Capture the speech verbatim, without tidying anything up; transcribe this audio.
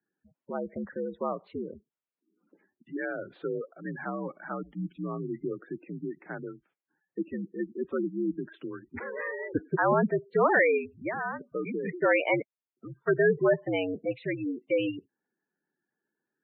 life and career as well, too. Yeah, so, I mean, how, how deep do you want me to go? Because it can get kind of, it can, it, it's like a really big story. I want the story. Yeah, okay. The story. And for those listening, make sure you stay